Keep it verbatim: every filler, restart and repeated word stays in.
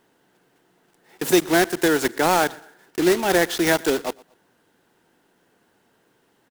If they grant that there is a God, then they might actually have to